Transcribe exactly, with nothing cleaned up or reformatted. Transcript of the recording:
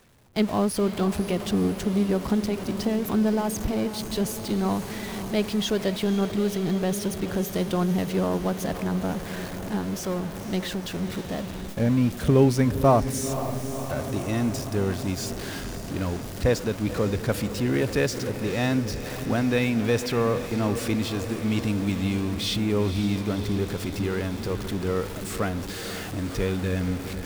And also don't forget to, to leave your contact details on the last page, just, you know, making sure that you're not losing investors because they don't have your WhatsApp number. Um, so make sure to include that. Any closing thoughts? At the end, there's this, you know, test that we call the cafeteria test. At the end, when the investor, you know, finishes the meeting with you, she or he is going to the cafeteria and talk to their friends and tell them,